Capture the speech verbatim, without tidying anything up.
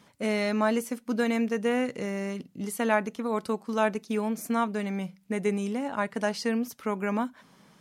E, maalesef bu dönemde de e, liselerdeki ve ortaokullardaki yoğun sınav dönemi nedeniyle arkadaşlarımız programa